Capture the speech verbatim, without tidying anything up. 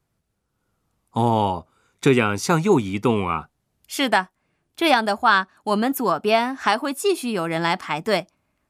哦，这样向右移动啊？是的，这样的话，我们左边还会继续有人来排队，